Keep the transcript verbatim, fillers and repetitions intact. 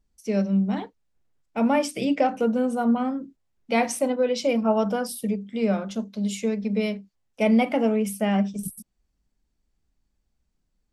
istiyordum ben. Ama işte ilk atladığın zaman gerçi seni böyle şey havada sürüklüyor. Çok da düşüyor gibi. Yani ne kadar o hisse, his